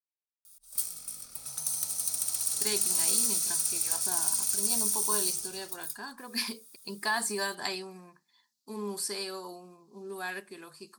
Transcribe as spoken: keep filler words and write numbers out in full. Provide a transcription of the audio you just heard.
trekking ahí, mientras que vas a- aprendiendo un poco de la historia por acá. Creo que en cada ciudad hay un, un museo, un, un lugar arqueológico